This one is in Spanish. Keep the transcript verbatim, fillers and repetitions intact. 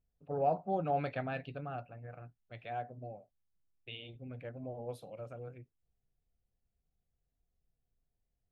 Guapo, no, me queda más cerquita Mazatlán, guerra. Me queda como, sí, me queda como dos horas, algo así.